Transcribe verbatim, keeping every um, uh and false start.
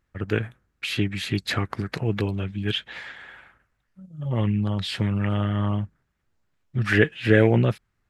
vardı. Bir şey bir şey chocolate, o da olabilir. Ondan sonra Re Reona